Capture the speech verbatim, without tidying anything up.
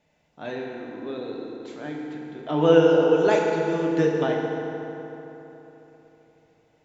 I will try to do. I will. I would like to do dirt bike.